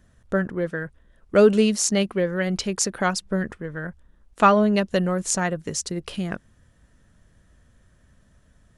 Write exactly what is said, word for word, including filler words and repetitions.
Burnt River. Road leaves Snake River and takes across Burnt River, following up the north side of this to the camp.